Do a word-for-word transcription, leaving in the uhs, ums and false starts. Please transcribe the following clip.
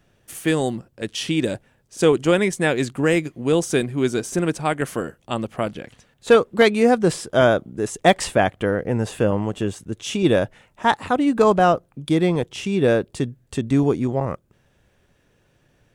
film a cheetah. So joining us now is Greg Wilson, who is a cinematographer on the project. So, Greg, you have this uh, this X factor in this film, which is the cheetah. How, how do you go about getting a cheetah to, to do what you want?